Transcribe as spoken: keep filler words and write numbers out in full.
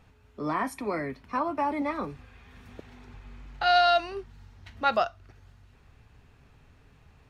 Last word. How about a noun? Um, my butt.